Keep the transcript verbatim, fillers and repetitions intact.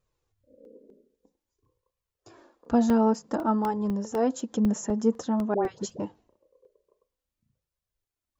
пожалуйста аманины зайчики насади трамвайчики